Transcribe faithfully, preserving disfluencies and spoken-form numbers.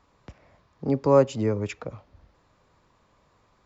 не плачь девочка